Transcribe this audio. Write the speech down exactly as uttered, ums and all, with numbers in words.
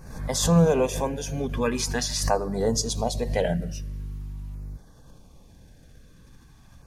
Es uno de los fondos mutualistas estadounidenses más veteranos.